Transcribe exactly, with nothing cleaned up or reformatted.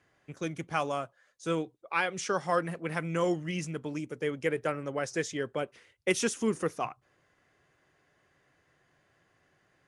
and Clint Capella. So I'm sure Harden would have no reason to believe that they would get it done in the West this year, but it's just food for thought.